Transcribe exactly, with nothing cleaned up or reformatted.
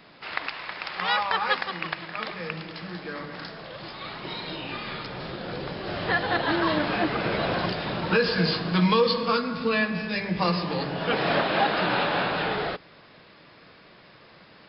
Oh, I see. Okay, here we go. This is the most unplanned thing possible.